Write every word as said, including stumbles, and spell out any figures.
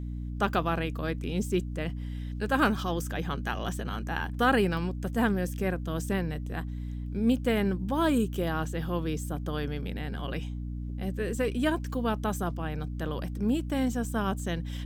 takavarikoitiin sitten. No tämähän on hauska ihan tällaisenaan tämä tarina, mutta tämä myös kertoo sen, että miten vaikeaa se hovissa toimiminen oli. Että se jatkuva tasapainottelu, että miten sä saat sen